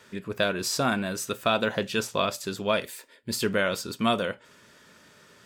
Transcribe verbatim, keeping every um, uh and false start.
without his son, as the father had just lost his wife, Mister Barrows's mother.